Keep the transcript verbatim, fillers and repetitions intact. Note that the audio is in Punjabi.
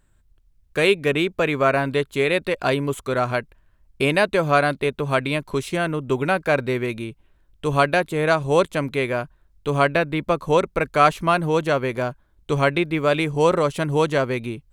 ਕਈ ਗ਼ਰੀਬ ਪਰਿਵਾਰਾਂ ਦੇ ਚਿਹਰੇ ਤੇ ਆਈ ਮੁਸਕਰਾਹਟ ਇਨ੍ਹਾਂ ਤਿਉਹਾਰਾਂ ਤੇ ਤੁਹਾਡੀਆਂ ਖੁਸ਼ੀਆਂ ਨੂੰ ਦੁੱਗਣਾ ਕਰ ਦੇਵੇਗੀ, ਤੁਹਾਡਾ ਚਿਹਰਾ ਹੋਰ ਚਮਕੇਗਾ, ਤੁਹਾਡਾ ਦੀਪਕ ਹੋਰ ਪ੍ਰਕਾਸ਼ਮਾਨ ਹੋ ਜਾਵੇਗਾ, ਤੁਹਾਡੀ ਦੀਵਾਲੀ ਹੋਰ ਰੌਸ਼ਨ ਹੋ ਜਾਵੇਗੀ।